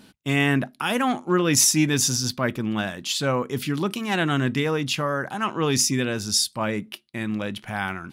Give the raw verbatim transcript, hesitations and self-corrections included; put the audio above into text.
And I don't really see this as a spike and ledge. So if you're looking at it on a daily chart, I don't really see that as a spike and ledge pattern.